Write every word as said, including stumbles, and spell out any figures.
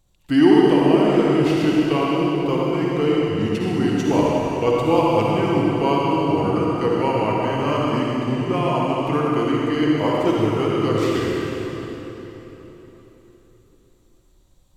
તેઓ તમારી અનિશ્ચિતતાનું તમને કંઈક બીજું વેચવા અથવા અન્ય ઉત્પાદનું વર્ણન કરવા માટેના એક ખુલ્લા આમંત્રણ તરીકે અર્થઘટન કરશે.